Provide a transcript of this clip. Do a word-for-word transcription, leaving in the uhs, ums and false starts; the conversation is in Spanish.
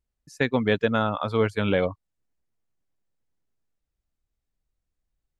se convierten a, a su versión Lego.